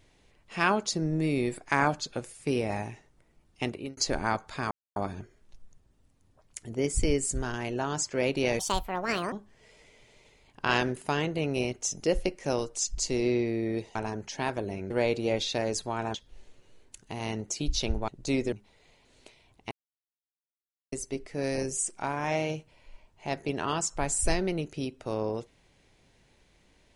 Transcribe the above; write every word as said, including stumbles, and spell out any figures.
How to move out of fear and into our power. This is my last radio show for a while. I'm finding it difficult to, while I'm traveling, radio shows while I'm and teaching what to do the and is because I have been asked by so many people